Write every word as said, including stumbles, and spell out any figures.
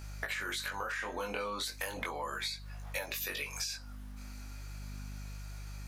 manufactures commercial windows and doors and fittings.